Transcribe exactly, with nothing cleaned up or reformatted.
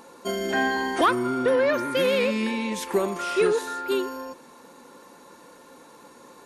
What do you see? Scrumptious. You pee.